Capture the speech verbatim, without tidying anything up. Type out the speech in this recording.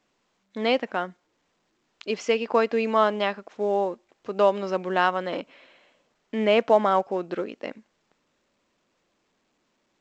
Не е така. И всеки, който има някакво подобно заболяване, не е по-малко от другите.